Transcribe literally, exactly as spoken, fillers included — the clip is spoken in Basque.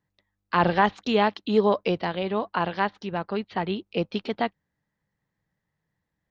Argazkiak igo eta gero argazki bakoitzari etiketak